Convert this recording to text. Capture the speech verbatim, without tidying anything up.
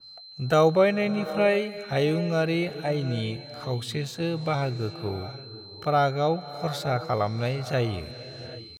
दावबायनायनिफ्राय हायुंआरि आयनि खावसेसो बाहागोखौ प्रागआव खरसा खालामनाय जायो।